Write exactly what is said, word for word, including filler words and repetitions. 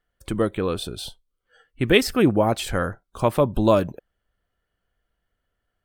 tuberculosis. He basically watched her cough up blood